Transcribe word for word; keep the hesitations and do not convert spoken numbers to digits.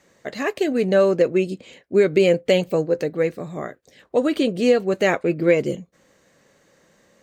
How can we know that we, we're being thankful with a grateful heart? Well, we can give without regretting.